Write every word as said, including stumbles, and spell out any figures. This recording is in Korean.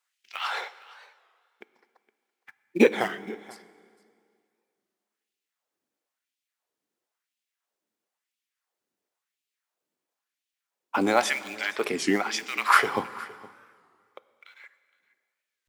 가능하신 분들도 계시긴 하시더라고요.